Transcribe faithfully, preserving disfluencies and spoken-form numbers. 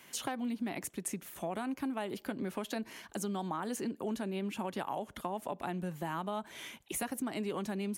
Schreibung nicht mehr explizit fordern kann, weil ich könnte mir vorstellen, also normales Unternehmen schaut ja auch drauf, ob ein Bewerber, ich sage jetzt mal, in die Unternehmens